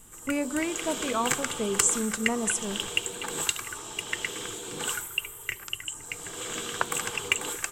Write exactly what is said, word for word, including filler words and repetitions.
We agreed that the awful face seemed to menace her.